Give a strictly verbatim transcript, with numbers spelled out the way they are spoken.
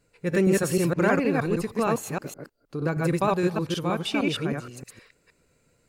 Это не совсем правильно быть в классе, туда, где падают, лучше вообще не ходить.